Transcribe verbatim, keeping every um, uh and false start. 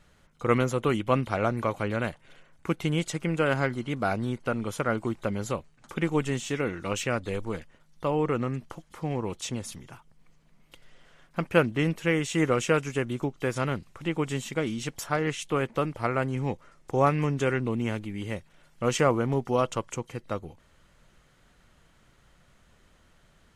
그러면서도 이번 반란과 관련해 푸틴이 책임져야 할 일이 많이 있다는 것을 알고 있다면서 프리고진 씨를 러시아 내부에 떠오르는 폭풍으로 칭했습니다. 한편 린 트레이시 러시아 주재 미국 대사는 프리고진 씨가 이십사일 시도했던 반란 이후 보안 문제를 논의하기 위해 러시아 외무부와 접촉했다고